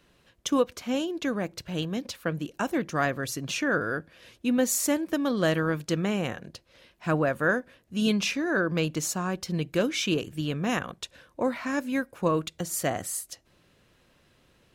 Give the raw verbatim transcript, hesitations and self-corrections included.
To obtain direct payment from the other driver's insurer, you must send them a letter of demand. However, the insurer may decide to negotiate the amount or have your quote assessed.